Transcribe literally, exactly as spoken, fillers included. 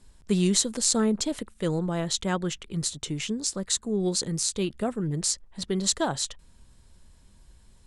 The use of the scientific film by established institutions like schools and state governments has been discussed.